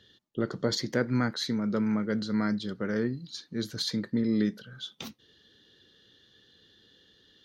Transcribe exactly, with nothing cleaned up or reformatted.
La capacitat màxima d'emmagatzematge per a ells és de cinc mil litres.